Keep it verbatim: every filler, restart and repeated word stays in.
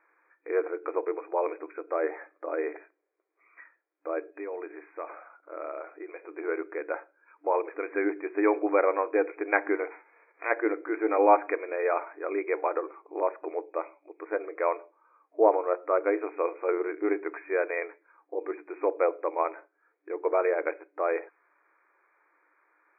elintarvikkesopimusvalmistuksessa tai, tai, tai teollisissa ää, investointihyödykkeitä valmistavissa yhtiöissä jonkun verran on tietysti näkynyt, näkynyt kysynnän laskeminen ja, ja liikevaihdon lasku, mutta, mutta sen mikä on huomannut, että aika isossa osassa yrityksiä niin on pystytty sopeuttamaan joko väliaikaisesti tai